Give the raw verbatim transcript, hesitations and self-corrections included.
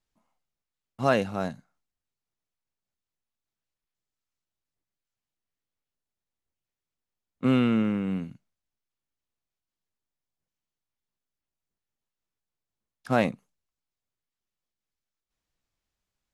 はいはい。うーん。はい。